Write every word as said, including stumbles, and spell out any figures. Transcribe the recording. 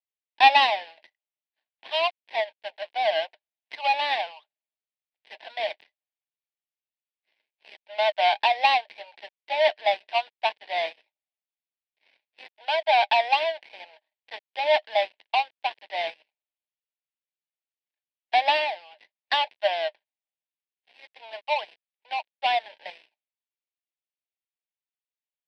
Allowed. Past tense of the verb to allow. To permit. His mother allowed him to stay up late on Saturday. His mother allowed him to stay up late on Saturday. Allowed. Adverb. Using the voice, not silently.